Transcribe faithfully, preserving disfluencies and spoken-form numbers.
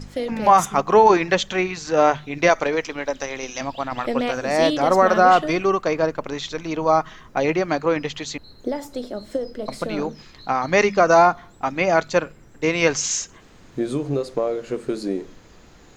Agro industries India private limited ಅಂತ ಹೇಳಿ ನೇಮಕವನ್ನ ಮಾಡಿಕೊಳ್ತಾ ಇದ್ದಾರೆ. ಧಾರವಾಡದ ಬೇಲೂರು ಕೈಗಾರಿಕಾ ಪ್ರದೇಶದಲ್ಲಿ ಇರುವ ಎಡಿಎಂ ಅಗ್ರೋ ಇಂಡಸ್ಟ್ರೀಸ್ ಕಂಪನಿಯು ಅಮೆರಿಕಾದ May archer Daniels Wir suchen das Magische für Sie.